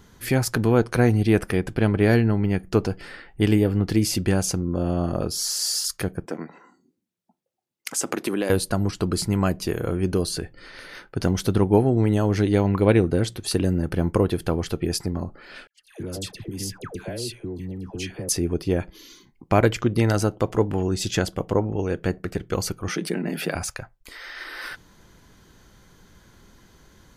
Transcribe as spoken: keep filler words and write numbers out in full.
Фиаско бывает крайне редко. Это прям реально у меня кто-то... Или я внутри себя сам... Э, с, как это... сопротивляюсь тому, чтобы снимать видосы. Потому что другого у меня уже... Я вам говорил, да, что вселенная прям против того, чтобы я снимал. И вот я парочку дней назад попробовал, и сейчас попробовал, и опять потерпел сокрушительное фиаско.